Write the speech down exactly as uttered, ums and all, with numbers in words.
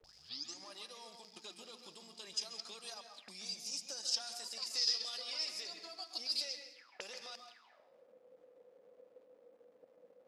Remaniere o încurcătură cu domnul Tăricianu, căruia există șanse să se remanieze.